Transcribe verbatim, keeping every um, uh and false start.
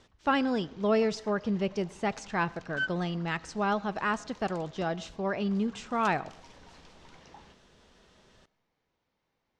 Finally, lawyers for convicted sex trafficker Ghislaine Maxwell have asked a federal judge for a new trial.